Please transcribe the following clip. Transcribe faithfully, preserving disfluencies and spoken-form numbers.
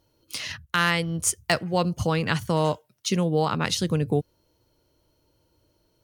And at one point I thought, do you know what? I'm actually going to go